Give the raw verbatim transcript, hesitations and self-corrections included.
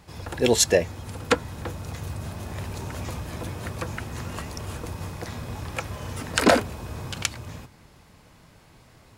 it'll stay.